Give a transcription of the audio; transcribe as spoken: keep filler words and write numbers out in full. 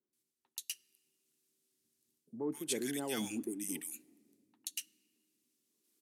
Bauchi garin yawon buɗe ido.